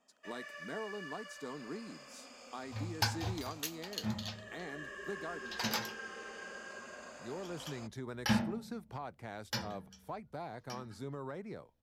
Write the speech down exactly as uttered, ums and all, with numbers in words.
like Marilyn Lightstone Reads, Idea City on the Air, and The Garden Show. You're listening to an exclusive podcast of Fight Back on Zoomer Radio.